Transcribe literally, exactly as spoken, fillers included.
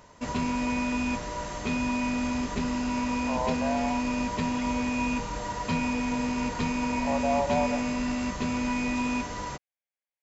Hola, hola, hola.